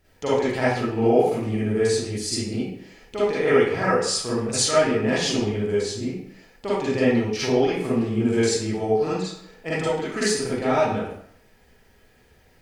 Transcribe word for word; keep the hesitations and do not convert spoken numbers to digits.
Doctor Catherine Law from the University of Sydney, Doctor Eric Harris from Australian National University, Doctor Daniel Chorley from the University of Auckland, and Doctor Christopher Gardner.